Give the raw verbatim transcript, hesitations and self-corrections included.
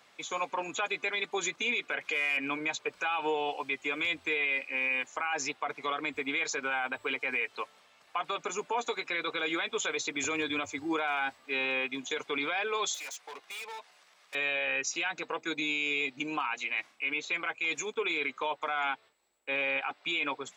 Mi sono pronunciato in termini positivi perché non mi aspettavo obiettivamente eh, frasi particolarmente diverse da, da quelle che ha detto. Parto dal presupposto che credo che la Juventus avesse bisogno di una figura eh, di un certo livello, sia sportivo eh, sia anche proprio di, di immagine, e mi sembra che Giuntoli ricopra eh, appieno questo